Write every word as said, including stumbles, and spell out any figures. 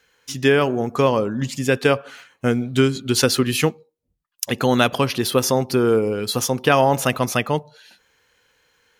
décideur ou encore l'utilisateur de, de sa solution. Et quand on approche les soixante, soixante quarante, cinquante cinquante,